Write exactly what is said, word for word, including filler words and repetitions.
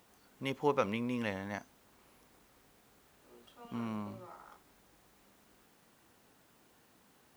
นี่พูดแบบนิ่งๆเลยนะเนี่ยอืม